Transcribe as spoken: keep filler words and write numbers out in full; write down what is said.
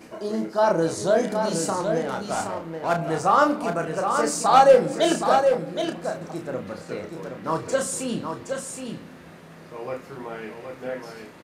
इनका रिजल्ट भी सामने आता है और निजाम की बरकत से सारे मिलकर मिलकर की तरफ बढ़ते हैं। Now just see now just see